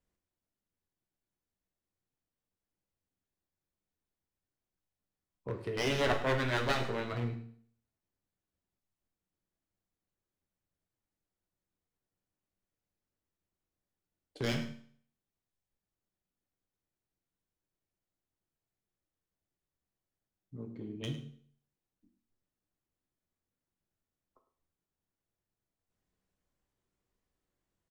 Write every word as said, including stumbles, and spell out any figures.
Ok, la forma en el banco, me imagino. Sí. Ok.